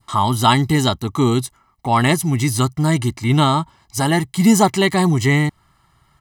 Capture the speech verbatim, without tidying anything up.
हांव जाण्टें जातकच कोणेंच म्हजी जतनाय घेतली ना जाल्यार कितें जातलें काय म्हजें?